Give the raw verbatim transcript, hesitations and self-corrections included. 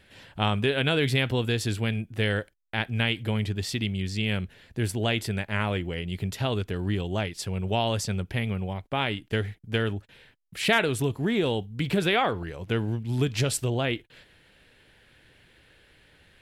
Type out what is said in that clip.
Um, the, another example of this is when they're at night going to the city museum, there's lights in the alleyway, and you can tell that they're real lights. So when Wallace and the Penguin walk by, their their shadows look real because they are real. They're just the light.